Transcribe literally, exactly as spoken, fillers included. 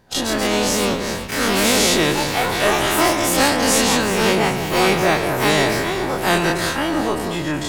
And the kind of what you do